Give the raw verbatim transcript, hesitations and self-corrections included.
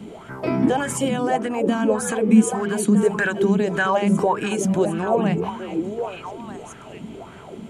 Danas je ledeni dan u Srbiji, svuda su temperature daleko ispod nule.